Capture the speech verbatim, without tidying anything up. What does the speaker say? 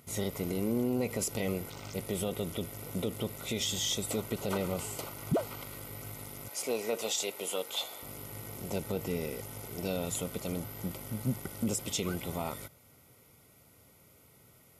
Зрители, нека спрем епизода до, до тук и ще, ще се опитаме в след следващия епизод да бъде, да се опитаме да, да спечелим това